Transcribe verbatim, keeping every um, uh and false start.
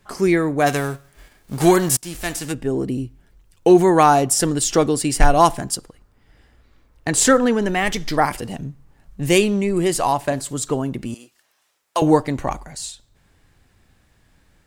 clear whether Gordon's defensive ability overrides some of the struggles he's had offensively. And certainly when the Magic drafted him, they knew his offense was going to be a work in progress.